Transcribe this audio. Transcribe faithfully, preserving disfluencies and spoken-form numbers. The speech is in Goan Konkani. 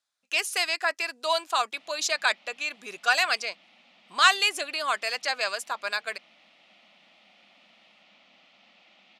एकेच सेवेखातीर दोन फावटीं पयशे काडटकीर भिरकलें म्हाजें. मारली झगडीं हॉटेलाच्या वेवस्थापनाकडेन.